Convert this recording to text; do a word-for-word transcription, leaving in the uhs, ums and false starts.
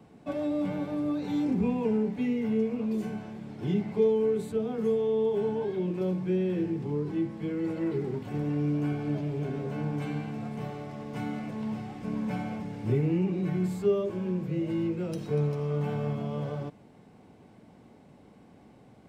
Inhulping ikor saro na ben hor iperking ning som vinaka